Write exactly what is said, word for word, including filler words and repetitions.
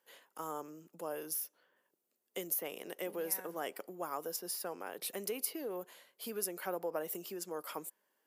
um, was insane. It was yeah. like, wow, this is so much. And day two, he was incredible, but I think he was more comfortable.